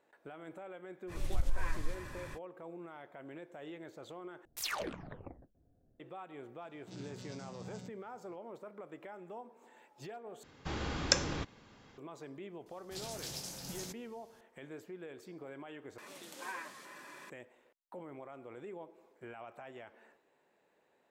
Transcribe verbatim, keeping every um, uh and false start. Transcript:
Lamentablemente un fuerte accidente, volca una camioneta ahí en esa zona. Hay varios, varios lesionados. Esto y más lo vamos a estar platicando ya los más en vivo, pormenores. Y en vivo el desfile del cinco de mayo que se está conmemorando, le digo, la batalla